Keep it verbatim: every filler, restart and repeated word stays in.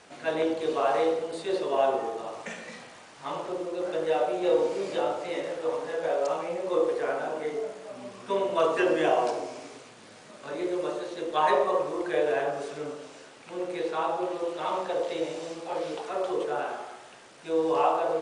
कलिंग के बारे उनसे सवाल होगा। हम तो क्योंकि पंजाबी या उर्दू जानते हैं तो हमने पैगाम इन्हीं को पहचाना कि तुम मस्जिद में आओ, और ये जो मस्जिद से बाहर मखलूक कह रहा है मुस्लिम, उनके साथ वो लोग काम करते हैं, उन पर जो खर्च होता है कि वो आकर